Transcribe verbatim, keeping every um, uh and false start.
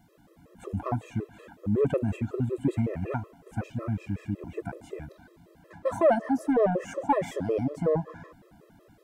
总怕是没有招待许可的做罪行演练，他实在是是有些胆怯。那后来他做书画史的研究，